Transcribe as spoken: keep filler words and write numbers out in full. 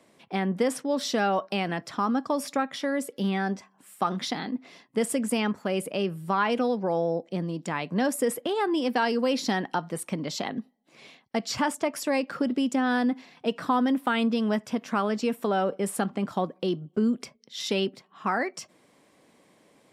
And this will show anatomical structures and function. This exam plays a vital role in the diagnosis and the evaluation of this condition. A chest x-ray could be done. A common finding with tetralogy of Fallot is something called a boot-shaped heart.